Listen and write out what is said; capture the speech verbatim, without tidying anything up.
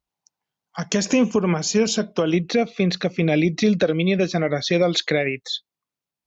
Aquesta informació s'actualitza fins que finalitzi el termini de generació dels crèdits.